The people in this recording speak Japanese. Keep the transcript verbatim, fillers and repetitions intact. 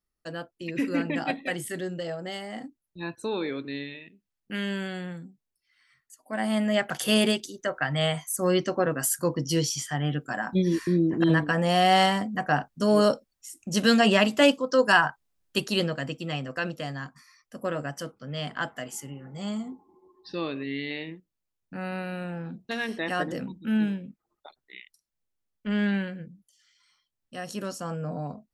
かなっていう不安があったりするんだよね。いや、そうよね。うーん。そこら辺のやっぱ経歴とかね、そういうところがすごく重視されるから、うんうんうん。なかなかね、なんかどう、自分がやりたいことができるのかできないのかみたいなところがちょっとね、あったりするよね。そうね。うーん。なんかやいや、っぱ日でも、本の文化うん。だね。うん。いや、ヒロさんの